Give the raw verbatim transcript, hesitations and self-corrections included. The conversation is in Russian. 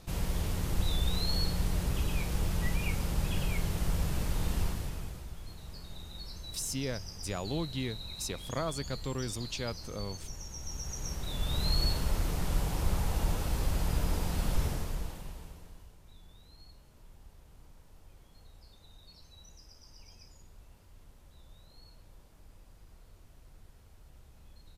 Все диалоги, все фразы, которые звучат в